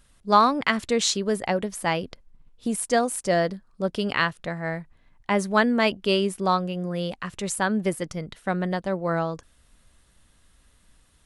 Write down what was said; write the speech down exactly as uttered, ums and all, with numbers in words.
Long after she was out of sight, he still stood, looking after her, as one might gaze longingly after some visitant from another world.